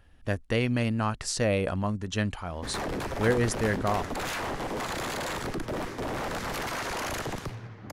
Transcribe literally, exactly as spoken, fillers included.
that they may not say among the Gentiles, Where is their God?